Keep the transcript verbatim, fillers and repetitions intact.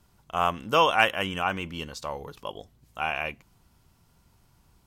Um, though I, I, you know, I may be in a Star Wars bubble. I, I